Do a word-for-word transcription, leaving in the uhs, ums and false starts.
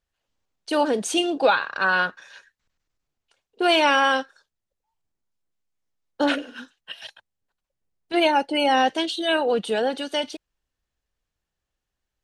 就很清寡啊。对呀，对呀，对呀。但是我觉得就在这。